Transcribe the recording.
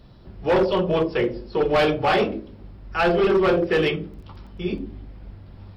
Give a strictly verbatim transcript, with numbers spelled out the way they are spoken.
works on both sides. So while buying as well as while selling, he